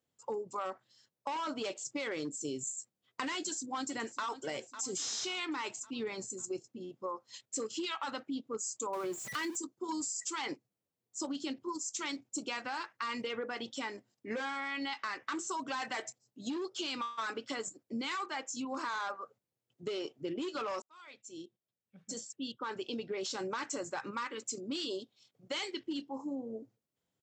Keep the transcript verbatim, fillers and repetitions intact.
over all the experiences. And I just wanted an outlet to share my experiences with people, to hear other people's stories, and to pull strength. So we can pull strength together and everybody can learn. And I'm so glad that you came on, because now that you have the, the legal authority mm-hmm. to speak on the immigration matters that matter to me, then the people who